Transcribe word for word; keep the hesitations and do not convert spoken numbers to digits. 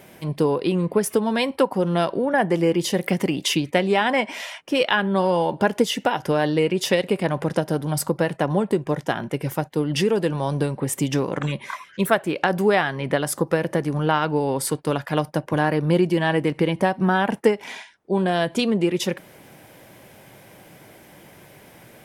In questo momento con una delle ricercatrici italiane che hanno partecipato alle ricerche che hanno portato ad una scoperta molto importante che ha fatto il giro del mondo in questi giorni. Infatti, a due anni dalla scoperta di un lago sotto la calotta polare meridionale del pianeta Marte, un team di ricercatori